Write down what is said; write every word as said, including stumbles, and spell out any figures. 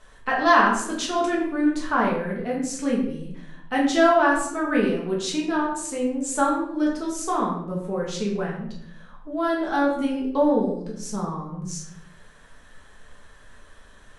At last the children grew tired and sleepy, and Joe asked Maria would she not sing some little song before she went, one of the old songs.